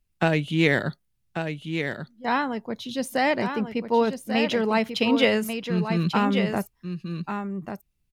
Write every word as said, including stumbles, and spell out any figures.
a year. A year. Yeah, like what you just said. Yeah, I think like people with major life changes, major mm-hmm. life changes. Um, that's, mm-hmm. um, that's